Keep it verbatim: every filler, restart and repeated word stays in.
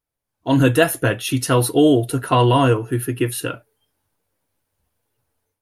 On her deathbed she tells all to Carlisle, who forgives her.